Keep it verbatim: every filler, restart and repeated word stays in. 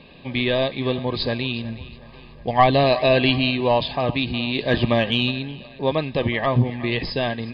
الأنبياء والمرسلين وعلى آله وأصحابه أجمعين ومن تبعهم بإحسان